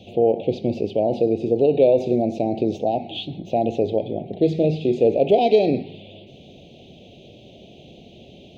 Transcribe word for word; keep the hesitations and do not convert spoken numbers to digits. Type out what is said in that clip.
for Christmas as well. So this is a little girl sitting on Santa's lap. Santa says, "What do you want for Christmas?" She says, "A dragon."